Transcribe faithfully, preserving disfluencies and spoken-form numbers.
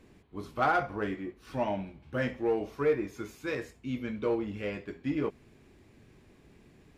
was vibrated from Bankroll Freddie's success, even though he had the deal.